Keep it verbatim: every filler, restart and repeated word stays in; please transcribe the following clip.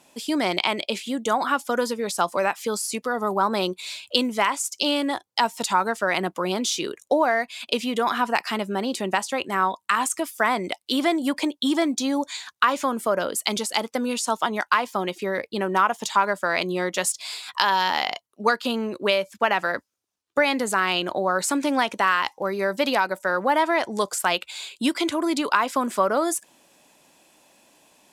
human. And if you don't have photos of yourself or that feels super overwhelming, invest in a photographer and a brand shoot. Or if you don't have that kind of money to invest right now, ask a friend. Even you can even do iPhone photos and just edit them yourself on your iPhone if you're, you know, not a photographer and you're just uh, working with whatever, brand design or something like that, or you're a videographer, whatever it looks like, you can totally do iPhone photos.